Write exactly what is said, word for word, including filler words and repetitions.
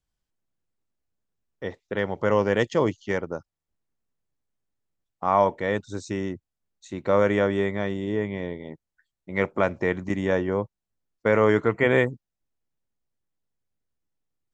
Extremo, pero derecha o izquierda. Ah, ok, entonces sí, sí cabería bien ahí en el, en el plantel, diría yo. Pero yo creo que